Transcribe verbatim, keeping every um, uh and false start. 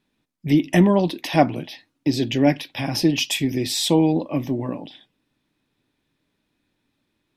The Emerald Tablet is a direct passage to the soul of the world.